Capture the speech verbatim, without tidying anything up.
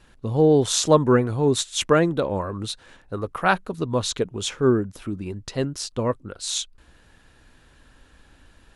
The whole slumbering host sprang to arms, and the crack of the musket was heard through the intense darkness.